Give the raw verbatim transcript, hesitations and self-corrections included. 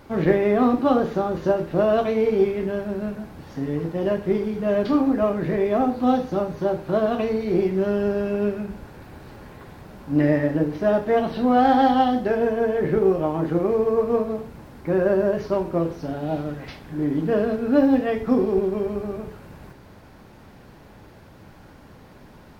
J'ai en passant sa farine, c'était la fille de boulanger en passant sa farine. Elle s'aperçoit de jour en jour que son corsage lui devenait court.